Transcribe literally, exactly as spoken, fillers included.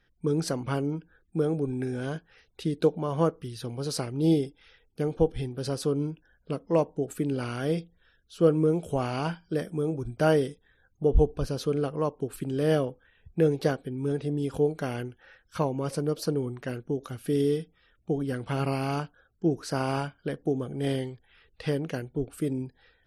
เมืองสัมพันธ์เมืองบุญเหนือที่ตกมาฮอดปีสองพันสิบสามนี้ยังพบเห็นประชาชนลักลอบปลูกฟินหลายส่วนเมืองขวาและเมืองบุญใต้บ่พบประชาชนลักลอบปลูกฟินแล้วเนื่องจากเป็นเมืองที่มีโครงการเข้ามาสนับสนุนการปลูกกาแฟปลูกยางพาราปลูกซาและปลูกหมากแนงแทนการปลูกฟิน